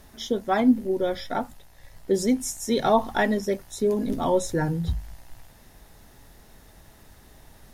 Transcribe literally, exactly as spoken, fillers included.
Deutsche Weinbruderschaft besitzt sie auch eine Sektion im Ausland.